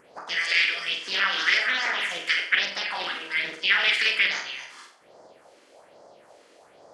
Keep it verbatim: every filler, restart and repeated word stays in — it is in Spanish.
La erudición luego se interpreta como evidenciales literarias.